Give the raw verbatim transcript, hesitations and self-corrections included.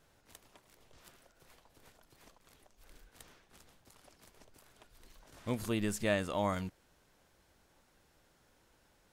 Hopefully this guy is armed.